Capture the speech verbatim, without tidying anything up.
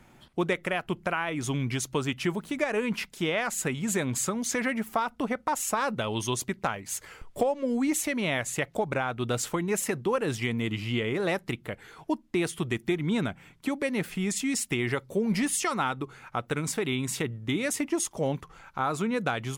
O decreto traz um dispositivo que garante que essa isenção seja de fato repassada aos hospitais. Como o I C M S é cobrado das fornecedoras de energia elétrica, o texto determina que o benefício esteja condicionado à transferência desse desconto às unidades